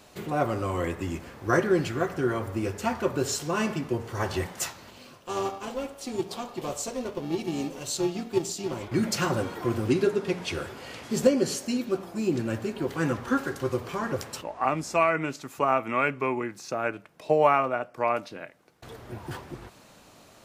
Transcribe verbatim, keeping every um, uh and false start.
Flavanor, the writer and director of the Attack of the Slime People project. Uh, I'd like to talk to you about setting up a meeting uh, so you can see my new talent for the lead of the picture. His name is Steve McQueen, and I think you'll find him perfect for the part of... Well, I'm sorry, Mister Flavonoid, but we've decided to pull out of that project.